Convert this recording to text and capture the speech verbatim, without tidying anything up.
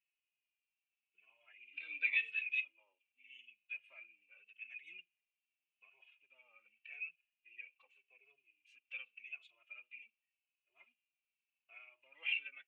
جامدة جدا دي. دي بتدفع الأدرينالين. بروح كده لمكان هي الكافي تقريبا ستة آلاف جنيه أو سبعة آلاف جنيه. تمام. آه بروح لمكان